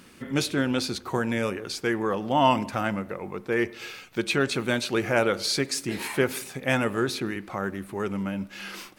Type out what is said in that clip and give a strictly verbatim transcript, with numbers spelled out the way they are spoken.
Mister and Missus Cornelius, they were a long time ago, but they, the church eventually had a sixty-fifth anniversary party for them, and